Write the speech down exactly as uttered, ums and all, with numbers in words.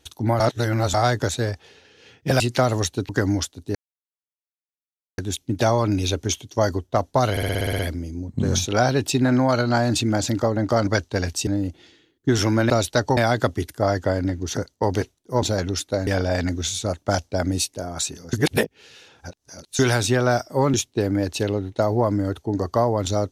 kun mä olen aika se elää sit arvostettu kokemusta tietysti mitä on, niin sä pystyt vaikuttaa paremmin. Mutta mm. jos sä lähdet sinne nuorena ensimmäisen kauden kanvettelet sinne, niin kyllä sun menee sitä kokea aika pitkä aika ennen kuin sä opet osa edustajan vielä ennen kuin sä saat päättää mistään asioista. Kyllähän siellä on systeemi, että siellä otetaan huomioon, että kuinka kauan sä oot